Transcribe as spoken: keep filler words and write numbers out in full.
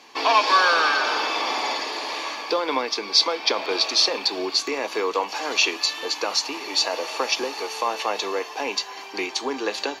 Dynamite and the smoke jumpers descend towards the airfield on parachutes as Dusty, who's had a fresh lick of firefighter red paint, leads Windlifter